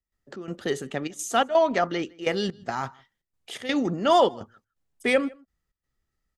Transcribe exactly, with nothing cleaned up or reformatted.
kundpriset kan vissa dagar bli elva kronor.